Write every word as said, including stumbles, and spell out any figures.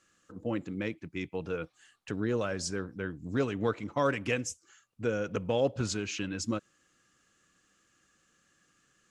point to make to people to to realize they're they're really working hard against the the ball position as much